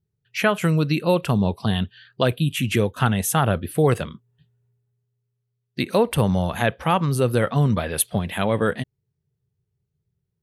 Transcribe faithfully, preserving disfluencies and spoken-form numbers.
sheltering with the Otomo clan like Ichijo Kanesada before them. The Otomo had problems of their own by this point, however, and